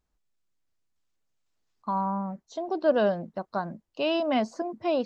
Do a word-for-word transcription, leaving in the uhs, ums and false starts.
아, 친구들은 약간 게임의 승패에